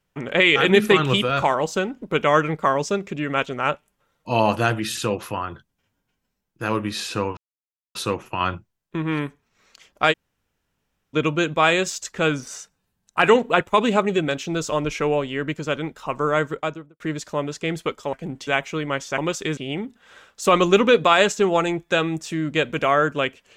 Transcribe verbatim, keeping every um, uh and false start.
Hey, I'd and if they keep Karlsson, Bedard and Karlsson, could you imagine that? Oh, that'd be so fun. That would be so, so fun. Mm-hmm. I little bit biased because I don't. I probably haven't even mentioned this on the show all year because I didn't cover either of the previous Columbus games. But Columbus is actually my Columbus is team, so I'm a little bit biased in wanting them to get Bedard. Like